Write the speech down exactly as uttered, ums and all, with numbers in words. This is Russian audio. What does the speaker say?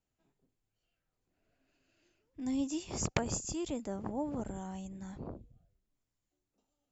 найди спасти рядового райана